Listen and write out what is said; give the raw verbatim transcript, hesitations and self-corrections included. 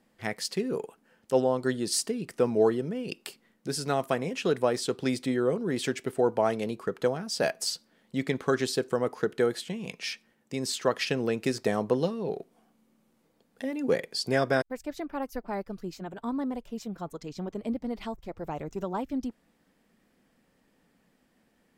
Hacks two. The longer you stake, the more you make. This is not financial advice, so please do your own research before buying any crypto assets. You can purchase it from a crypto exchange. The instruction link is down below. Anyways, now back. Prescription products require completion of an online medication consultation with an independent healthcare provider through the LifeMD.